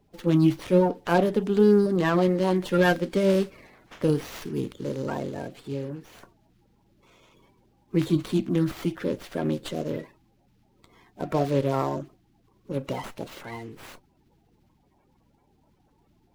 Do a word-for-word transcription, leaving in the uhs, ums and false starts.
when you throw out of the blue now and then throughout the day those sweet little I love yous. We can keep no secrets from each other. Above it all, we're best of friends.